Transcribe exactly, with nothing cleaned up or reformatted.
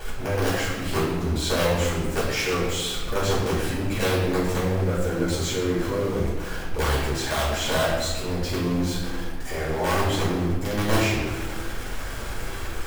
Men actually came themselves from thick shirts, presently few carrying anything but their necessary clothing, blankets, haversacks, canteens, and arms and ammunition.